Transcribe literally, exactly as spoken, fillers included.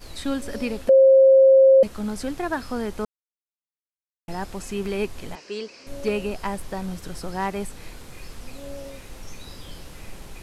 Schultz, director, reconoció el trabajo de todos que hará posible que la F I L llegue hasta nuestros hogares